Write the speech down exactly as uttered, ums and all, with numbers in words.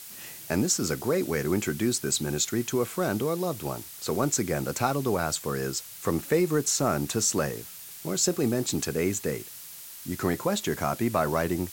And this is a great way to introduce this ministry to a friend or loved one. So once again, the title to ask for is From Favorite Son to Slave, or simply mention today's date. You can request your copy by writing